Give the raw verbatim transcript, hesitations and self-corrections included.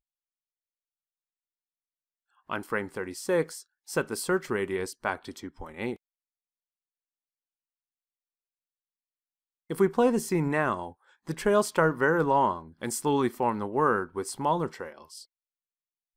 On frame thirty-six, set the search radius back to two point eight. If we play the scene now, the trails start very long and slowly form the word with smaller trails.